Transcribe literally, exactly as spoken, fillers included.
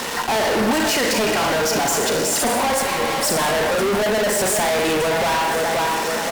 Uh, what's your take on those messages? Of course, groups matter, but we live in a society where black, where black, where